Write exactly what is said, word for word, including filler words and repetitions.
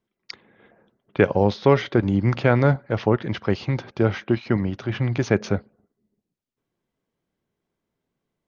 Der Austausch der Nebenkerne erfolgt entsprechend der stöchiometrischen Gesetze.